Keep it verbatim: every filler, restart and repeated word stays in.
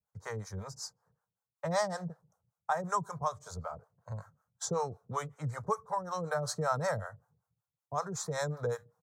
occasions, and I have no compunctions about it. Mm. So when, if you put Corey Lewandowski on air, understand that